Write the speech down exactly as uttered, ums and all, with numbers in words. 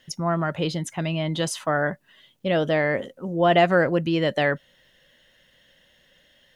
It's more and more patients coming in just for, you know, their whatever it would be that they're